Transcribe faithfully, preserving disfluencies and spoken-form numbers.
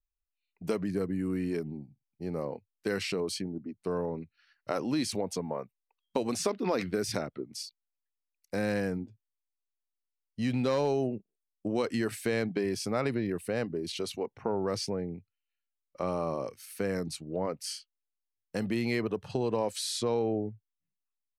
W W E and, you know, their shows seem to be thrown at least once a month. But when something like this happens and you know what your fan base, and not even your fan base, just what pro wrestling uh, fans want, and being able to pull it off so